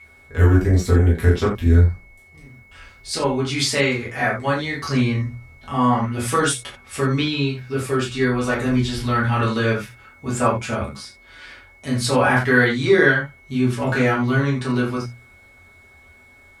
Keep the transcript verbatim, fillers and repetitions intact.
everything's starting to catch up to you. So would you say at one year clean, um, the first, for me, the first year was like, let me just learn how to live without drugs. And so after a year, you've, okay, I'm learning to live with